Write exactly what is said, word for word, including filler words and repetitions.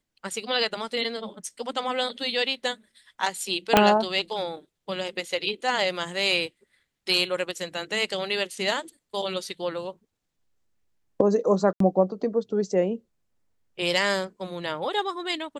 Así como la que estamos teniendo, así como estamos hablando tú y yo ahorita, así, pero la Ah, tuve con, con los especialistas, además de, de los representantes de cada universidad, con los psicólogos. o sea, o sea, ¿como cuánto tiempo estuviste ahí? Era como una hora más o menos,